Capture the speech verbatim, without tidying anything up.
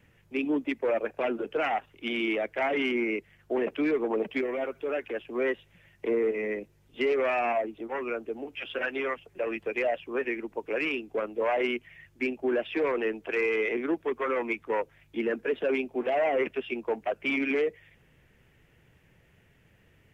ningún tipo de respaldo detrás. Y acá hay un estudio como el estudio Bertora, que a su vez eh, lleva y llevó durante muchos años la auditoría a su vez del Grupo Clarín. Cuando hay vinculación entre el grupo económico y la empresa vinculada, esto es incompatible